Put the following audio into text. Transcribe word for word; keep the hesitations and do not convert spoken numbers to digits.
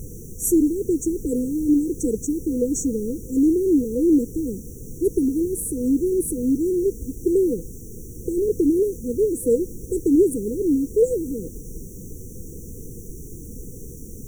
सुरुवातीच्या परिणामांवर चर्चा केल्याशिवाय अनुमान लावू नका. मी तुम्हाला सांगून सांगून मी थकलो. त्यामुळे तुम्हाला हवे असेल तर तुम्ही जाणार मोकळे आहात.